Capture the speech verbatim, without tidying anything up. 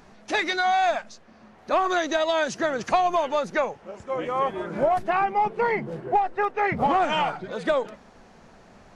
Kicking their ass. Dominate that line of scrimmage. Call them up. Let's go. Let's go, y'all. More time on three. One, two, three. One time. Let's go.